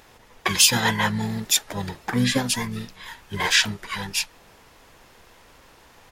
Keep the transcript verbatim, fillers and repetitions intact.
Elle sera la monte pendant plusieurs années la championne.